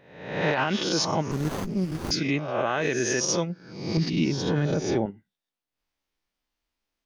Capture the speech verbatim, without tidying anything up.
Lernte des Komponisten zudem die Wahl der Besetzung und die Instrumentation.